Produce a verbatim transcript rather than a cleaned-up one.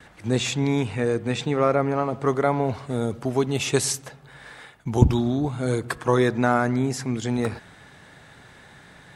Dnešní, dnešní vláda měla na programu původně šest bodů k projednání. Samozřejmě